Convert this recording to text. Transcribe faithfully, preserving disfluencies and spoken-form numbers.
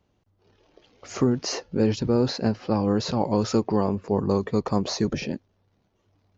Fruits, vegetables and flowers are also grown for local consumption.